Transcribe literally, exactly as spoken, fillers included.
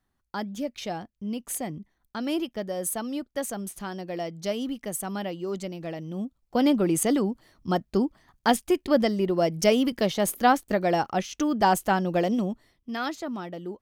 ಅಧ್ಯಕ್ಷ ನಿಕ್ಸನ್ ಅಮೆರಿಕದ ಸಂಯುಕ್ತ ಸಂಸ್ಥಾನಗಳ ಜೈವಿಕ ಸಮರ ಯೋಜನೆಗಳನ್ನು ಕೊನೆಗೊಳಿಸಲು ಮತ್ತು ಅಸ್ತಿತ್ವದಲ್ಲಿರುವ ಜೈವಿಕ ಶಸ್ತ್ರಾಸ್ತ್ರಗಳ ಅಷ್ಟೂ ದಾಸ್ತಾನುಗಳನ್ನು ನಾಶಮಾಡಲು